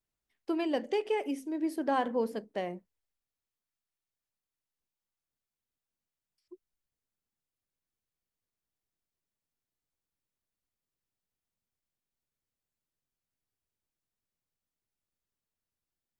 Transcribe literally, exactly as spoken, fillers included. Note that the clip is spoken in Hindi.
तुम्हें लगता है क्या इसमें भी सुधार हो सकता है?